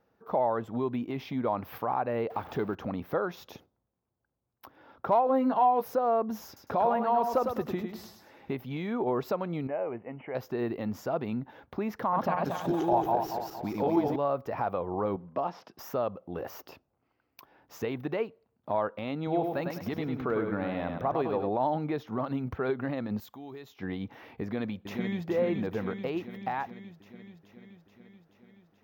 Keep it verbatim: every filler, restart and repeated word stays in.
Cards will be issued on Friday, October twenty-first. Calling all subs, calling, calling all, all substitutes. substitutes. If you or someone you know is interested in subbing, please contact the school office. We always love to have a robust sub list. Save the date. Our annual Thanksgiving, Thanksgiving program, program, probably the longest running program in school history, is going to be Tuesday, November eighth at